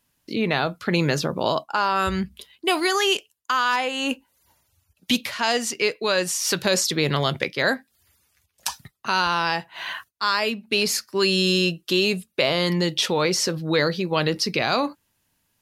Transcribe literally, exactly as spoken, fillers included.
you know, pretty miserable. Um, no, really, I, because it was supposed to be an Olympic year, uh, I basically gave Ben the choice of where he wanted to go.